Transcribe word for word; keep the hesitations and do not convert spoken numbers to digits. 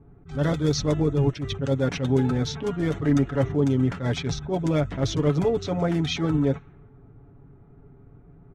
На радыё «Свабода» гучыць перадача «Вольная студыя», пры мікрафоне Міхася Скобла, а суразмоўцам маім сёння